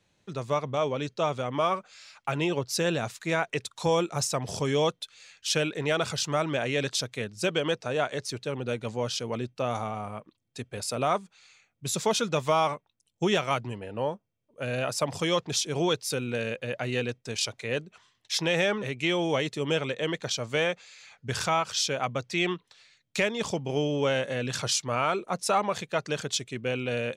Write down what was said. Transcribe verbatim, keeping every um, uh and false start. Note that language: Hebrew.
דבר בא ווליד טאהא ואמר, אני רוצה להפקיע את כל הסמכויות של עניין החשמל מאיילת שקד. זה באמת היה עץ יותר מדי גבוה שווליד טאהא טיפס עליו. בסופו של דבר הוא ירד ממנו, הסמכויות נשארו אצל איילת שקד, שניהם הגיעו, הייתי אומר, לעמק השווה, בכך שהבתים כן יחוברו לחשמל, הצעה מרחיקת לכת שקיבל